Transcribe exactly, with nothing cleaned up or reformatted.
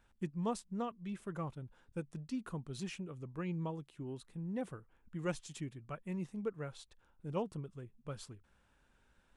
It must not be forgotten that the decomposition of the brain molecules can never be restituted by anything but rest, and ultimately by sleep.